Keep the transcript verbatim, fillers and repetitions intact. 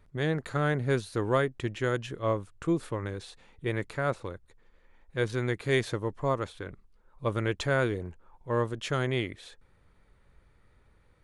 Mankind has the right to judge of truthfulness in a Catholic, as in the case of a Protestant, of an Italian, or of a Chinese.